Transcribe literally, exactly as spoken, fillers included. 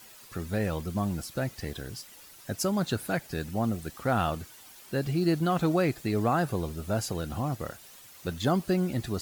prevailed among the spectators had so much affected one of the crowd that he did not await the arrival of the vessel in harbor, but jumping into a